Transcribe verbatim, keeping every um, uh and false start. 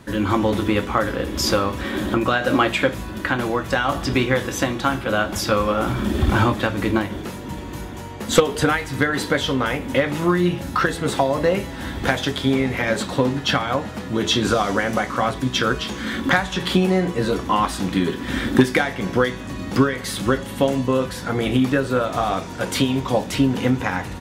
And humbled to be a part of it. So I'm glad that my trip kind of worked out to be here at the same time for that. So uh, I hope to have a good night. So tonight's a very special night. Every Christmas holiday, Pastor Keenan has Clothe the Child, which is uh, ran by Crosby Church. Pastor Keenan is an awesome dude. This guy can break bricks, rip phone books. I mean, he does a, a, a team called Team Impact.